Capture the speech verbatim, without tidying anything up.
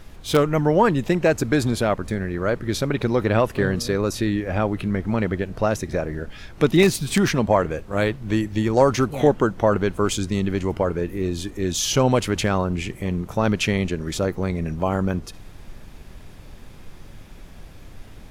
So number one, you'd think that's a business opportunity, right? Because somebody could look at healthcare and say, let's see how we can make money by getting plastics out of here. But the institutional part of it, right? The the larger yeah. corporate part of it versus the individual part of it is is so much of a challenge in climate change and recycling and environment.